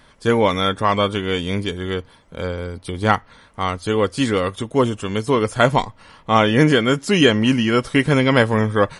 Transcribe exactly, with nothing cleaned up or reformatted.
结果呢抓到这个莹姐这个呃酒驾啊，结果记者就过去准备做个采访啊，莹姐呢醉眼迷离的推开那个麦克风说：“